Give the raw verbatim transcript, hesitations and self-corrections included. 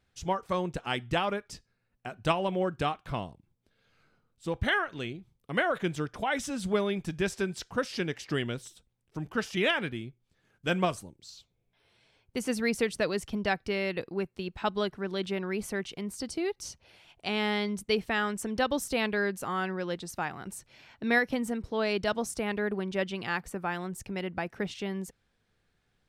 smartphone to I doubt it at dollamore dot com. So apparently, Americans are twice as willing to distance Christian extremists from Christianity than Muslims. This is research that was conducted with the Public Religion Research Institute, and they found some double standards on religious violence. Americans employ a double standard when judging acts of violence committed by Christians.